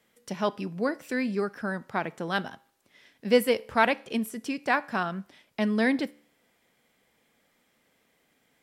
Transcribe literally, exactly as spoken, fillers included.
to help you work through your current product dilemma. Visit product institute dot com and learn to